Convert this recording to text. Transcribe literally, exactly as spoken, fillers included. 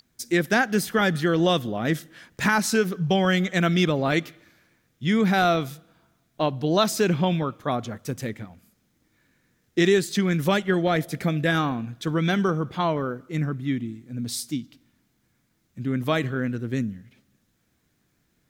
If that describes your love life, passive, boring, and amoeba-like, you have a blessed homework project to take home. It is to invite your wife to come down, to remember her power in her beauty and the mystique, and to invite her into the vineyard.